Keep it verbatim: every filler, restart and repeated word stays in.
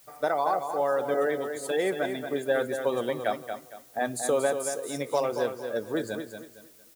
that are for they were able to save and increase their disposable income, and so that's inequalities have, have risen.